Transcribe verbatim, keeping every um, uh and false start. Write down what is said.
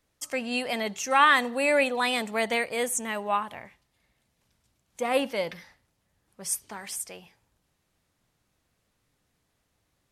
for you in a dry and weary land where there is no water. David was thirsty.